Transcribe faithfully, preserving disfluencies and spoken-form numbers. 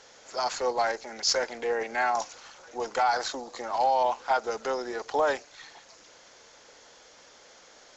I feel like in the secondary now, with guys who can all have the ability to play,